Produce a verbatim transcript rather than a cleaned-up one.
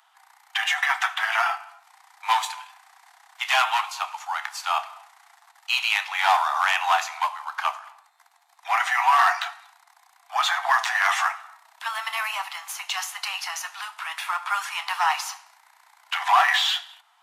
Did you get the data? Most of it. He downloaded some before I could stop him. Edie and Liara are analyzing what we recovered. What have you learned? Was it worth the effort? Preliminary evidence suggests the data is a blueprint for a Prothean device. Device?